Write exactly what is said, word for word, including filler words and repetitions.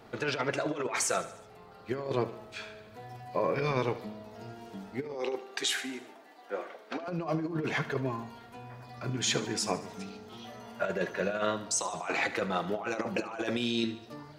بترجع مثل اول واحسن. يا رب اه يا رب يا رب تشفيني يا رب. مع انه عم يقولوا الحكماء انه الشغله صعبه كثير. هذا الكلام صعب على الحكماء مو على رب العالمين.